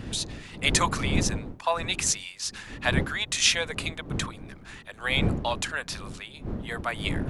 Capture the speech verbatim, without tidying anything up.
Eteocles and Polynices had agreed to share the kingdom between them and reign alternatively year by year.